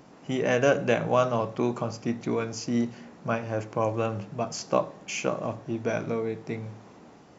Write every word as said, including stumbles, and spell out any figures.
he added that one or two constituencies might have problems but stopped short of evaluating